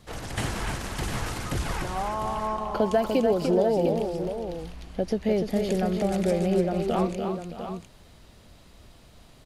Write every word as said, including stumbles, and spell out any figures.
Cause that kid was low. You have to pay attention. I'm throwing grenades. I'm throwing.